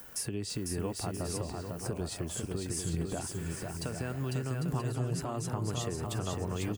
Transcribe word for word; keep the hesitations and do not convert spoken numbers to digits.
쓰리 씨디로 받아서 들으실 수도 있습니다. 자세한 문의는 방송사 사무실 전화번호